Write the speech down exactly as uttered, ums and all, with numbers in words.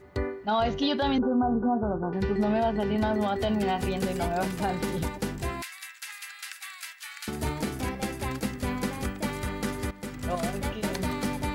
No, es que yo también soy malísima con los acentos, no me va a salir nada, me voy a terminar riendo y no me va a salir. No, es que